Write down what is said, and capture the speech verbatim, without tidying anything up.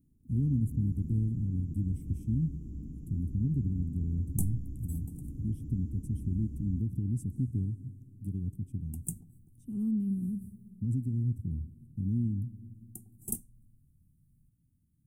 היום אנחנו נדבר על הגיל השלישי, כי אנחנו לא מדברים על גריאטריה, יש קונוטציה שלילית עם דוקטור ליסה קופר, גריאטרית שלנו. שלום, נעים מאוד. מה זה גריאטריה? אני...